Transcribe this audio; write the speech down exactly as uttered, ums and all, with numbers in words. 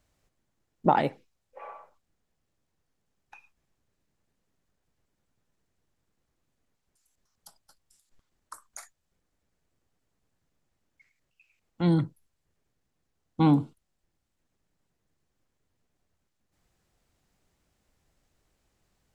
Vai. Mm, mm.